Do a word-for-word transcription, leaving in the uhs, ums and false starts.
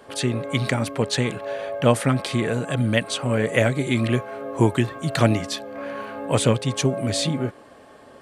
til en indgangsportal, der er flankeret af mandshøje ærkeengle hugget i granit. Og så de to massive